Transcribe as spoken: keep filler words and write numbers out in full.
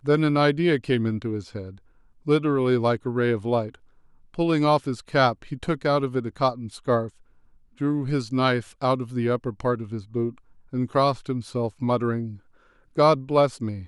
Then an idea came into his head, literally like a ray of light. Pulling off his cap, he took out of it a cotton scarf, drew his knife out of the upper part of his boot, and crossed himself, muttering, "God bless me."